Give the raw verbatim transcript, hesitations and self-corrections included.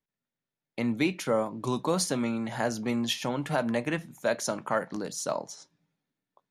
In vitro, glucosamine has been shown to have negative effects on cartilage cells.